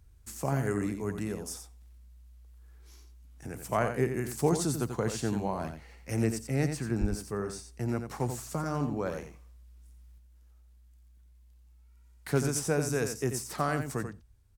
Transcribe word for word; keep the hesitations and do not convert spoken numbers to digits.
fiery ordeals. And it, fire, it forces the question why. And it's answered in this verse in a profound way. Because it says this, it's time for